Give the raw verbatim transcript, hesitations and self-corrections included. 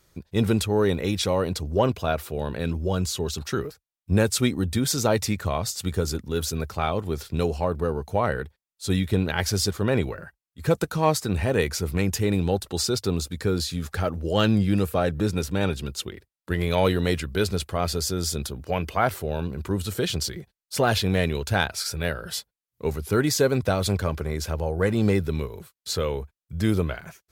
inventory and H R into one platform and one source of truth. NetSuite reduces I T costs because it lives in the cloud with no hardware required, so you can access it from anywhere. You cut the cost and headaches of maintaining multiple systems because you've got one unified business management suite. Bringing all your major business processes into one platform improves efficiency, slashing manual tasks and errors. Over thirty-seven thousand companies have already made the move, so do the math.